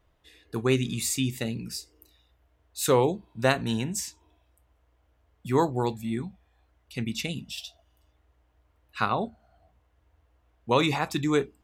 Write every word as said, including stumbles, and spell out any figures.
the way that you see things. So that means your worldview can be changed. How? Well, you have to do it